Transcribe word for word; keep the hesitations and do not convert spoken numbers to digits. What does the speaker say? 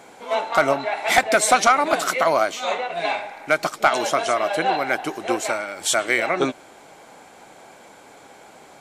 قال لهم حتى الشجرة ما تقطعوهاش، لا تقطعوا شجرة ولا تؤذوا صغيرا.